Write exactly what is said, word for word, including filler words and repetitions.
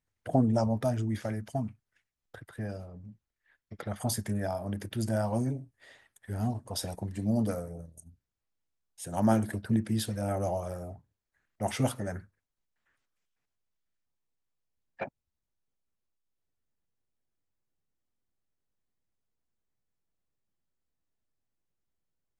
prendre l'avantage où il fallait prendre. Très, très, euh, donc la France était, euh, on était tous derrière eux. Puis, hein, quand c'est la Coupe du Monde, euh, c'est normal que tous les pays soient derrière leurs euh, leurs joueurs quand même.